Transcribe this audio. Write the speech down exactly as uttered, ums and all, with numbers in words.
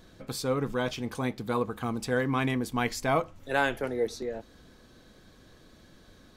Episode of Ratchet and Clank Developer Commentary. My name is Mike Stout. And I'm Tony Garcia.